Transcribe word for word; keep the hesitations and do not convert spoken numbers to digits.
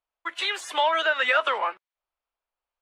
Your team's smaller than the other one.